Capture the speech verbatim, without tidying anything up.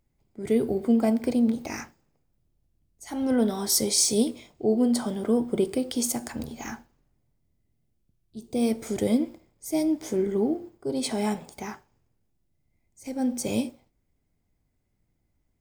물을 오 분간 끓입니다. 찬물로 넣었을 시 오 분 전후로 물이 끓기 시작합니다. 이때 불은 센 불로 끓이셔야 합니다. 세 번째,